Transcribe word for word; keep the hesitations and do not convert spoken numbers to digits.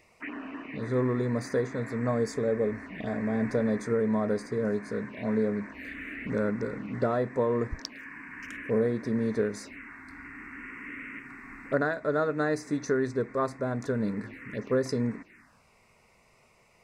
Zulu Lima station's noise level. Uh, my antenna is very modest here. It's uh, only a, the, the dipole for eighty meters. An another nice feature is the passband tuning. Uh, pressing